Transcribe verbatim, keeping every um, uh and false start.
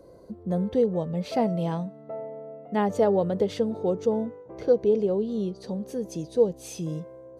能对我们善良，那在我们的生活中特别留意从自己做起，